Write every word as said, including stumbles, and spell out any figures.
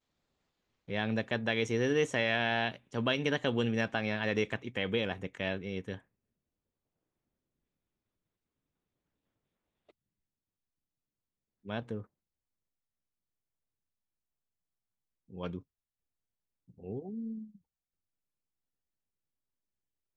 Yang dekat dari situ deh saya cobain kita kebun binatang yang ada di dekat I T B lah, dekat itu. Mana tuh? Waduh. Oh.